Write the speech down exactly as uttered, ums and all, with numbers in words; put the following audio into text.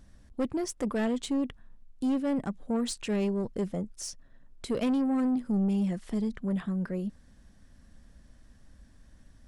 Witness the gratitude even a poor stray will evince to anyone who may have fed it when hungry.